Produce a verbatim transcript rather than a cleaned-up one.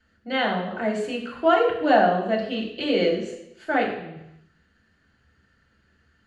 Now I see quite well that he is frightened.